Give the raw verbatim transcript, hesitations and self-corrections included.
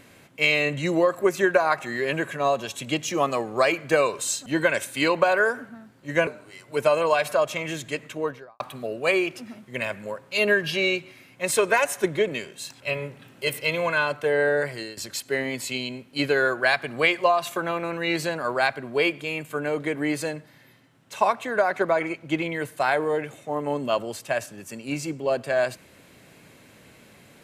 and you work with your doctor, your endocrinologist, to get you on the right dose, you're gonna feel better. Mm-hmm. You're gonna, with other lifestyle changes, get towards your optimal weight. Mm-hmm. You're gonna have more energy. And so that's the good news. And if anyone out there is experiencing either rapid weight loss for no known reason or rapid weight gain for no good reason, talk to your doctor about getting your thyroid hormone levels tested. It's an easy blood test.